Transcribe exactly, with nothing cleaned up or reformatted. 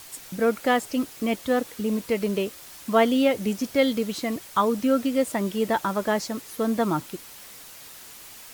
Broadcasting network ലിമിറ്റഡിന്റെ വലിയ digital division ഔദ്യോഗിക സംഗീത അവകാശം സ്വന്തമാക്കി.